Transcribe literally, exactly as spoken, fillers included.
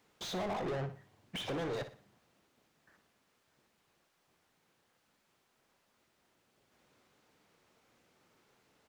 نص ملعب يعني مش تمانية.